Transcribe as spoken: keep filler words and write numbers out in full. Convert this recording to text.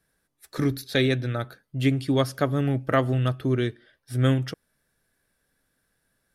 "Wkrótce jednak, dzięki łaskawemu prawu natury, zmęczony